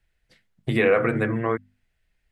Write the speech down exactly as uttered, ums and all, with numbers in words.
y querer aprender un nuevo.